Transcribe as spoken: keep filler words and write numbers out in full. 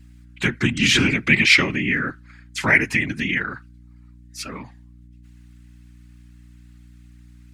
They're big, usually their biggest show of the year. It's right at the end of the year. So